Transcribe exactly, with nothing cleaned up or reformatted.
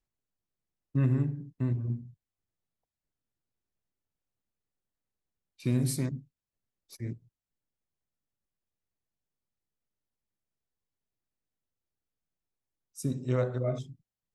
Uhum, uhum. Sim, sim, sim. Sim, eu, eu acho.